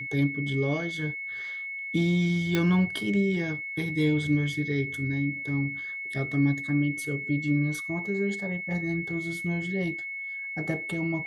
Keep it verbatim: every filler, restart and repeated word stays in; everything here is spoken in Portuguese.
tempo de loja e eu não queria perder os meus direitos, né? Então, porque automaticamente, se eu pedir minhas contas, eu estarei perdendo todos os meus direitos. Até porque uma